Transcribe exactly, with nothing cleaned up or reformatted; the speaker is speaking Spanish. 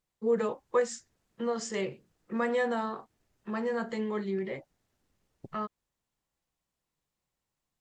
Juro, pues no sé, mañana, mañana tengo libre. Ah,